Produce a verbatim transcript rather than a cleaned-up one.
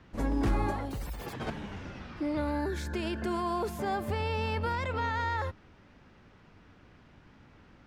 Nu știi tu să fii bărbat.